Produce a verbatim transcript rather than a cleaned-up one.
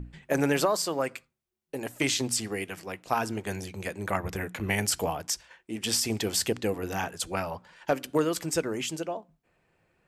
And then there's also like an efficiency rate of like plasma guns you can get in Guard with their command squads. You just seem to have skipped over that as well. Have, were those considerations at all?